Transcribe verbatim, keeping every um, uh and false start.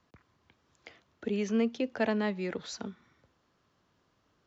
признаки коронавируса